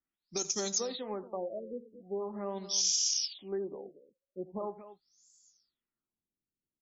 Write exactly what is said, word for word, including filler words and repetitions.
The translation was by August Wilhelm Schlegel. It held